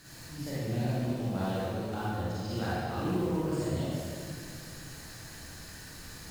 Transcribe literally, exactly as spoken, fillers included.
Saya dengar untuk membaca Quran dan cicilan. Lalu